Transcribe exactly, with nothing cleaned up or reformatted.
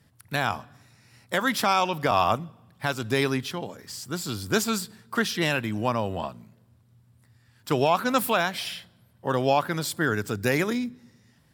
Now, every child of God has a daily choice. This is, this is Christianity one oh one. To walk in the flesh or to walk in the Spirit. It's a daily